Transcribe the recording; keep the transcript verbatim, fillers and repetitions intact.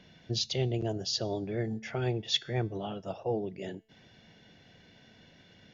and standing on the cylinder and trying to scramble out of the hole again.